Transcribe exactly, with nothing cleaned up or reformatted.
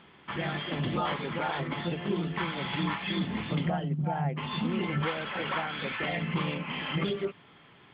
The cool thing of YouTube from Gully Pride. Music workers on the dancing.